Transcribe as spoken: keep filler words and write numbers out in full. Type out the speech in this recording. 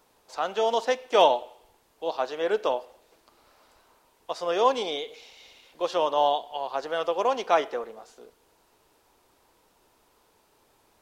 山上の説教を始めると、そのようにご章の初めのところに書いております。